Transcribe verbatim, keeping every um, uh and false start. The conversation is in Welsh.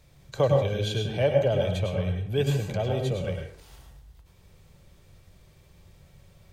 Cordio sydd heb gael eu torri, fyth yn cael eu torri.